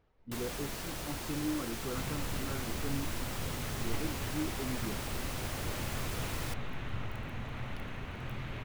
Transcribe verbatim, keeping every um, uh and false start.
Il est aussi enseignant à l'école internationale de communication de Red Bull au Nigeria.